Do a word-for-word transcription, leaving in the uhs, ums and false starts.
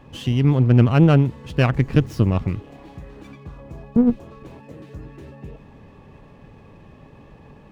schieben und mit einem anderen Stärke Crit zu machen. Hm.